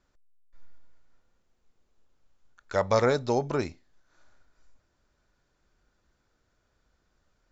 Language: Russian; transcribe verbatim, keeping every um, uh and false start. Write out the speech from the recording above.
кабаре добрый